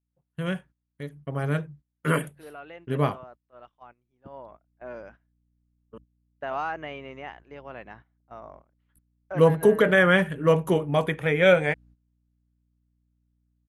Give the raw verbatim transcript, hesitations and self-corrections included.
ใช่ไหมเอ๊ะประมาณนั้น คือเราเล่น หรือเปล่าเป็นตัวตัวละครฮีโร่เออแต่ว่าในในเนี้ยเรียกว่าอะไรนะเออเออรวมกนั่นนั่นนั่น รุ๊ปกันได้ไหมรวมกลุ่มมัลติเพลเยอร์ไง